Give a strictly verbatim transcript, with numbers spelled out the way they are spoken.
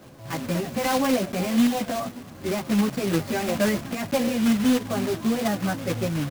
al tener ser abuela y tener nieto, le hace mucha ilusión. Entonces te hace revivir cuando tú eras más pequeño.